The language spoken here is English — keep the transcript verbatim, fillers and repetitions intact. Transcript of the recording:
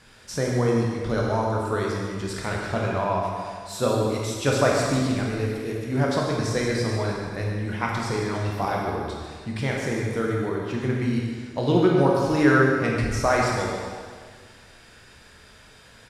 Same way that you play a longer phrase and you just kind of cut it off. So it's just like speaking. I mean, if, if you have something to say to someone and you have to say it in only five words, you can't say it in thirty words. You're going to be a little bit more clear and concise.